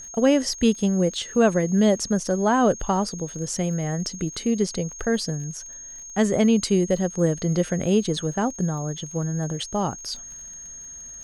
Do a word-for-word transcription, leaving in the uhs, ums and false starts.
a way of speaking which whoever admits must allow it possible for the same man to be two distinct persons, as any two that have lived in different ages without the knowledge of one another's thoughts.